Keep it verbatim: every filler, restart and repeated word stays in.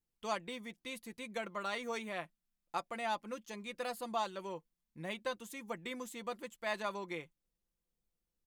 ਤੁਹਾਡੀ ਵਿੱਤੀ ਸਥਿਤੀ ਗੜਬੜਾਈ ਹੋਈ ਹੈ! ਆਪਣੇ ਆਪ ਨੂੰ ਚੰਗੀ ਤਰ੍ਹਾਂ ਸੰਭਾਲ ਲਵੋ, ਨਹੀਂ ਤਾਂ ਤੁਸੀਂ ਵੱਡੀ ਮੁਸੀਬਤ ਵਿੱਚ ਪੈ ਜਾਵੋਗੇ।